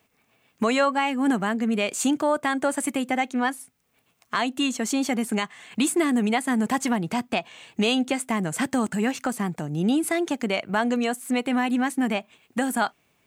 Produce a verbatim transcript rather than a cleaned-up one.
模様替え後の番組で進行を担当させていただきます。アイティー 初心者ですが、リスナーの皆さんの立場に立ってメインキャスターの佐藤豊彦さんと二人三脚で番組を進めてまいりますので、どうぞ